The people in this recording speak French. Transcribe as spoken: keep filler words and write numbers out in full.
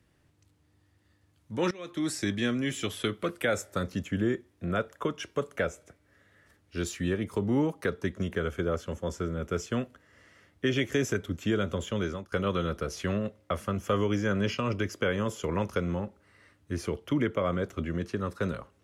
Bonjour à tous et bienvenue sur ce podcast intitulé Nat Coach Podcast. Je suis Éric Rebourg, cadre technique à la Fédération Française de Natation, et j'ai créé cet outil à l'intention des entraîneurs de natation afin de favoriser un échange d'expériences sur l'entraînement et sur tous les paramètres du métier d'entraîneur.